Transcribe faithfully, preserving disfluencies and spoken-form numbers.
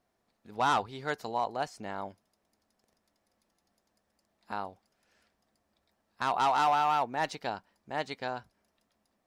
Wow, he hurts a lot less now. Ow. Ow, ow, ow, ow, ow. Magicka. Magicka.